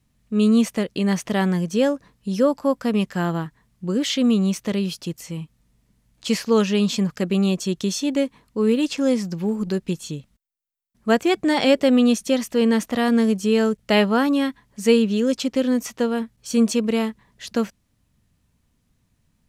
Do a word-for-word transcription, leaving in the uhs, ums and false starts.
Министр иностранных дел Йоко Камикава, бывший министр юстиции. Число женщин в кабинете Кисиды увеличилось с двух до пяти. В ответ на это Министерство иностранных дел Тайваня заявило четырнадцатого сентября, что в